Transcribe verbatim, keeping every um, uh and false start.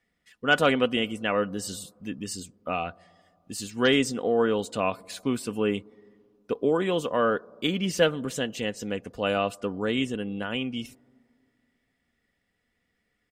We're not talking about the Yankees now. This is this is uh, this is Rays and Orioles talk exclusively. The Orioles are eighty-seven percent chance to make the playoffs. The Rays at a ninety.